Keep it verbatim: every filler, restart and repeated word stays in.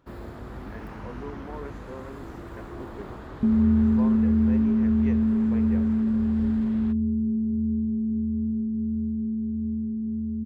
And although more restaurants have opened, we found that many have yet to find their food.